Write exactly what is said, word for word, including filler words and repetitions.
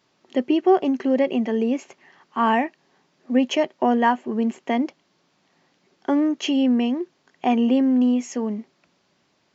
The People included in the list are Richard Olaf Winstedt, Ng Chee Meng and Lim Nee Soon.